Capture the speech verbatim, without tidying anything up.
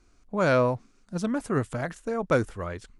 Well, as a matter of fact, they are both right.